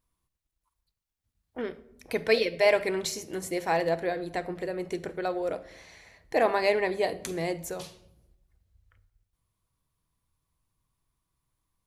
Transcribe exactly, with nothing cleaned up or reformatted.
Mm. Che poi è vero che non, ci- non si deve fare della propria vita completamente il proprio lavoro, però magari una vita di mezzo.